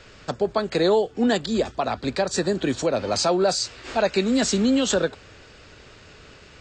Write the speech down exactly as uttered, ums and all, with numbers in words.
Zapopan creó una guía para aplicarse dentro y fuera de las aulas para que niñas y niños se reconozcan